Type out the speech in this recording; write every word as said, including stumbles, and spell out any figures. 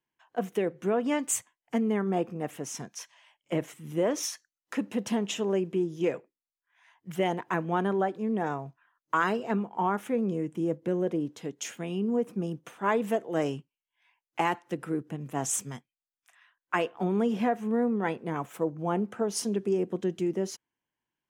of their brilliance and their magnificence. If this could potentially be you, then I want to let you know I am offering you the ability to train with me privately at the group investment. I only have room right now for one person to be able to do this.